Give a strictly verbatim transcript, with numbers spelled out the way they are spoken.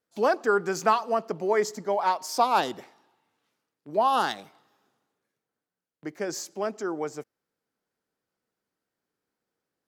Splinter does not want the boys to go outside. Why? Because Splinter was a